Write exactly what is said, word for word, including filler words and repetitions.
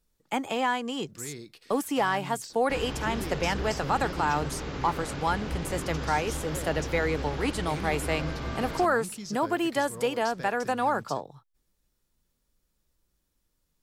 and A I needs. Break. O C I has four to eight times the bandwidth of other clouds, offers one consistent price instead of variable regional pricing, and of course, nobody does data better than Oracle.